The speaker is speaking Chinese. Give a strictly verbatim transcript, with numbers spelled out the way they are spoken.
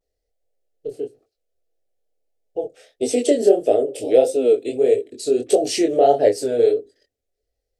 哦，你去健身房主要是因为是重训吗？还是